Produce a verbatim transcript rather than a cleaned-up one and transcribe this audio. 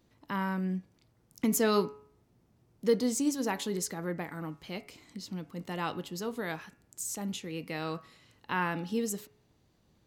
Um, and so the disease was actually discovered by Arnold Pick. I just want to point that out, which was over a century ago. Um, he was the